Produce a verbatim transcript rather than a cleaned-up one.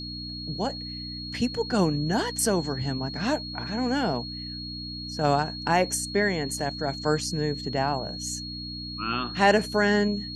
what people go nuts over him. Like, I, I don't know. So I, I experienced after I first moved to Dallas. Wow. Had a friend